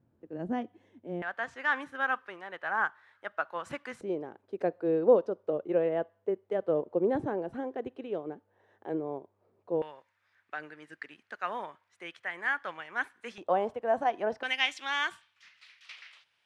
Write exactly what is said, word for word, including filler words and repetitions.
てください。えー、私がミスバラップになれたらやっぱこうセクシーな企画をちょっといろいろやってって、あとこう皆さんが参加できるようなあのこう番組作りとかをしていきたいなと思います。ぜひ応援してください。よろしくお願いします。